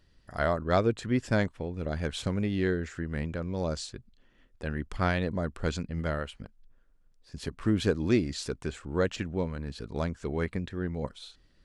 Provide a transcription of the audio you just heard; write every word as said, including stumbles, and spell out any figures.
I ought rather to be thankful that I have so many years remained unmolested than repine at my present embarrassment, since it proves at least that this wretched woman is at length awakened to remorse.